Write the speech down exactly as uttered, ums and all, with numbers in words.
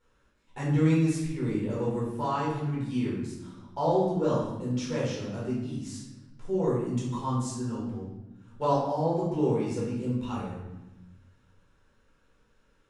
And during this period of over five hundred years, all the wealth and treasure of the East poured into Constantinople, while all the glories of the empire